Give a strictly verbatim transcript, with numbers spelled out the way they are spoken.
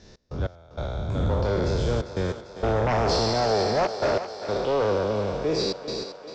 la potabilización de una oficina de todo el mismo piso.